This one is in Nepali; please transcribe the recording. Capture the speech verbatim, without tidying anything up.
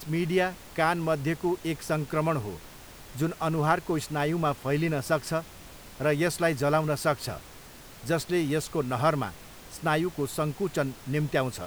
मिडिया कान मध्येको एक सङ्क्रमण हो जुन अनुहारको स्नायुमा फैलिन सक्छ र यसलाई जलाउन सक्छ, जसले यसको नहरमा स्नायुको सङ्कुचन निम्त्याउँछ।